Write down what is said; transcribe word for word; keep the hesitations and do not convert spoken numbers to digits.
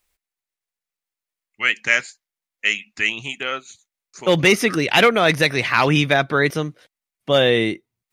Wait, that's a thing he does? Well, basically, I don't know exactly how he evaporates them, but